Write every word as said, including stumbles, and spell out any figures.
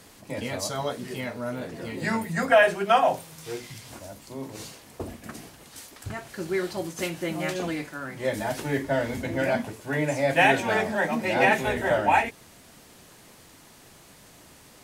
You can't, can't sell it, you can't rent it. You, you, you guys would know. Absolutely. Yep, because we were told the same thing, naturally occurring. Yeah, naturally occurring. We've been hearing that for three and a half naturally years now. Naturally occurring. Okay, naturally, naturally occurring. occurring. Why?